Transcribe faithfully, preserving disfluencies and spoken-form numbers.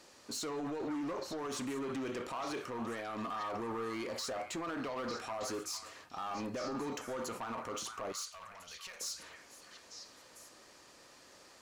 So what we look for is to be able to do a deposit program uh, where we accept two hundred dollars deposits um, that will go towards the final purchase price of one of the kits.